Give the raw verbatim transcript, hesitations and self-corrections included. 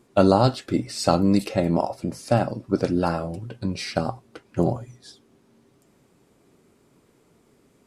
A large piece suddenly came off and fell with a loud and sharp noise.